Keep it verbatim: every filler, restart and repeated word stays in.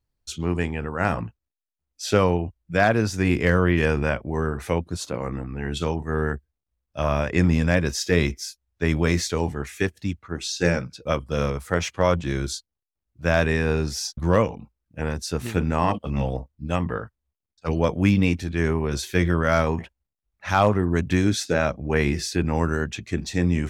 moving it around. So that is the area that we're focused on. And there's over, uh, in the United States, they waste over fifty percent of the fresh produce that is grown. And it's a phenomenal number. So what we need to do is figure out how to reduce that waste in order to continue